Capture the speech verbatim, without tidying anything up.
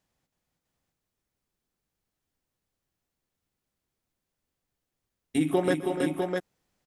E como é, e como é,